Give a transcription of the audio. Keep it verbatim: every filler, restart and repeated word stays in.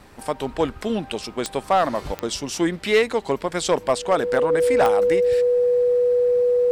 Ho fatto un po' il punto su questo farmaco e sul suo impiego col professor Pasquale Perrone Filardi.